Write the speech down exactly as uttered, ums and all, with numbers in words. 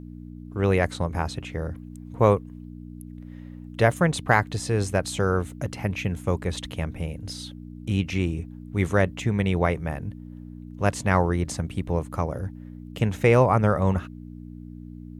really excellent passage here. Quote, deference practices that serve attention-focused campaigns, for example, we've read too many white men, let's now read some people of color, can fail on their own